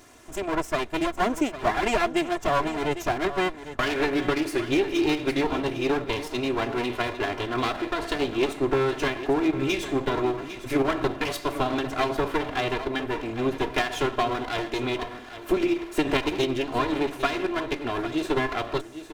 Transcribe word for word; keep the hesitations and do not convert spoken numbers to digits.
जी motorcycle या कौन सी गाड़ी आप देखना चाहोगे मेरे चैनल पे? बड़ी सर ये थी एक video on the hero destiny one twenty five platinum. आपके पास चाहे ये स्कूटर चाहे कोई भी स्कूटर हो, if you want the best performance out of it, I recommend that you use the Castrol power ultimate fully synthetic engine oil with five in one technology, so that आपको